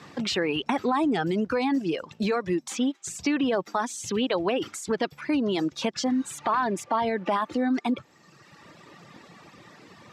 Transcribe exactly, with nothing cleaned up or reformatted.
Luxury at Langham in Grandview. Your boutique Studio Plus suite awaits with a premium kitchen, spa-inspired bathroom, and